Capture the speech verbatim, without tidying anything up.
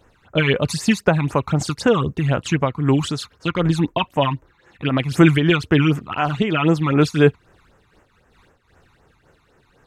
Øh, og til sidst, da han får konstateret det her tuberkulose, så går det ligesom op for ham. Eller man kan selvfølgelig vælge at spille helt andet, som man har lyst til det.